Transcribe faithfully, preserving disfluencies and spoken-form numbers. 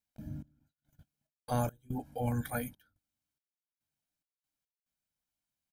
Are you all right?